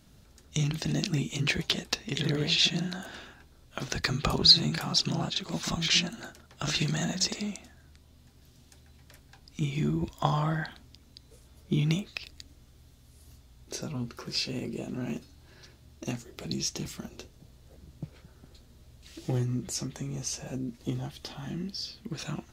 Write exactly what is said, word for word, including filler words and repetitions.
infinitely intricate iteration of the composing cosmological function of humanity. You are unique. It's that old cliche again, right? Everybody's different. When something is said enough times without